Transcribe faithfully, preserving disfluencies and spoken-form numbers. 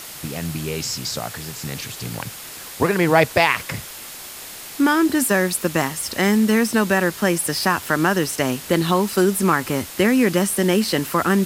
the N B A seesaw because it's an interesting one. We're going to be right back. Mom deserves the best, and there's no better place to shop for Mother's Day than Whole Foods Market. They're your destination for un-